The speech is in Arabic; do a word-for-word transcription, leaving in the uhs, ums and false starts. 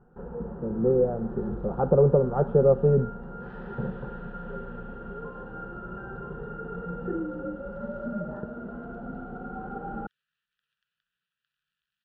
طب ليه يعني كده؟ حتى لو انت ما معكش رصيد.